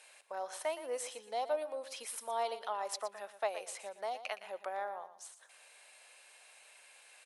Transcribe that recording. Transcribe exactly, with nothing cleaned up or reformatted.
While saying this, he never removed his smiling eyes from her face, her neck and her bare arms.